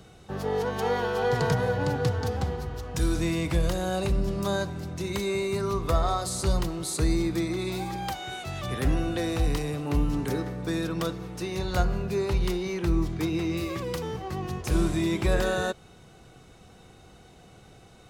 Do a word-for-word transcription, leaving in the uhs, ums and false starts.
துதிகளின் மத்தியில் வாசம் செய்வேன், இரண்டு மூன்று பேர் மத்தியில் அங்கு இருப்பேன். துதிகள்